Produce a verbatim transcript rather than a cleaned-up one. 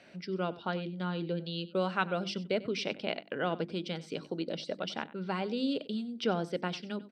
جوراب‌های نایلونی رو همراهشون بپوشه که رابطه جنسی خوبی داشته باشن، ولی این جاذبه‌شون رو